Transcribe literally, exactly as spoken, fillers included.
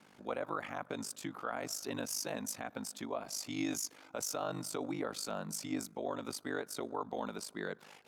Whatever happens to Christ, in a sense, happens to us. He is a son, so we are sons. He is born of the Spirit, so we're born of the Spirit.